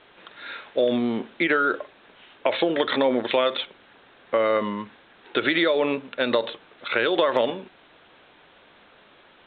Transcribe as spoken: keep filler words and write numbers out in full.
om ieder afzonderlijk genomen besluit um, te videoen en dat geheel daarvan